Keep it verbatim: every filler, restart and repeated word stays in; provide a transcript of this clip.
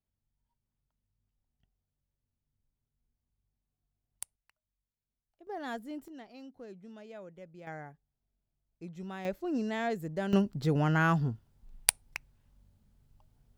Ebe na azinti na enko adwuma ya wo da biara. Adwuma yefo nyinaa zeda no je wona ho.